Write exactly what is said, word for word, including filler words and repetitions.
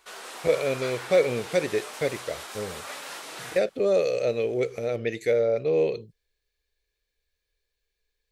パ、あの、パ、うん、パリで、パリか。うん。で、あとは、あの、おアメリカの